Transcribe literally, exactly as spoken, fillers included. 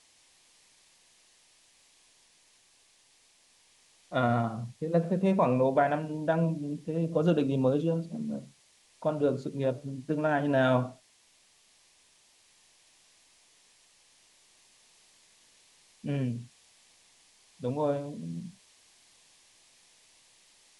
À, thế là thế thế khoảng độ vài năm đang thế có dự định gì mới chưa? Xem là con đường sự nghiệp tương lai như nào? Ừ, đúng rồi.